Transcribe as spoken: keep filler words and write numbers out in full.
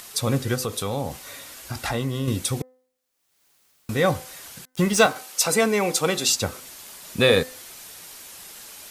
전해드렸었죠. 아, 다행히 조금인데요. 김 기자, 자세한 내용 전해주시죠. 네.